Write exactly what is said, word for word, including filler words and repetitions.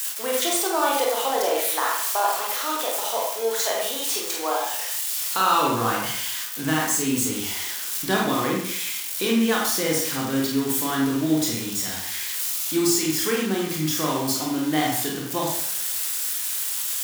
We've just arrived at the holiday flat, but I can't get the hot water and heating to work. Oh, right. That's easy. Don't worry. In the upstairs cupboard, you'll find the water heater. You'll see three main controls on the left at the bottom.